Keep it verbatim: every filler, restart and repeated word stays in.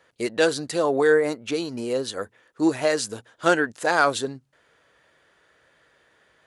It doesn't tell where Aunt Jane is or who has the hundred thousand.